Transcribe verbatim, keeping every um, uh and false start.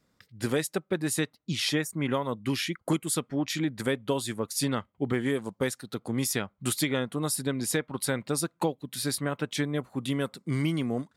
двеста петдесет и шест милиона души, които са получили две дози ваксина, обяви Европейската комисия. Достигането на седемдесет процента, за колкото се смята, че е необходимият минимум